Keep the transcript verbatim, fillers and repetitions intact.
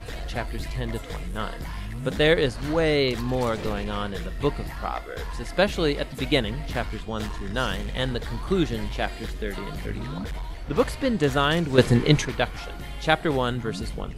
chapters ten to twenty-nine. But there is way more going on in the book of Proverbs, especially at the beginning, chapters one through nine, and the conclusion, chapters thirty and thirty-one. The book's been designed with an introduction, chapter one, verses one